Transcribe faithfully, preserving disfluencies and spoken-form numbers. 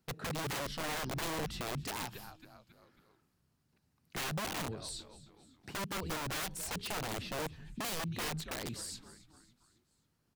It could eventually lead to death. God knows. People in that situation need God's grace.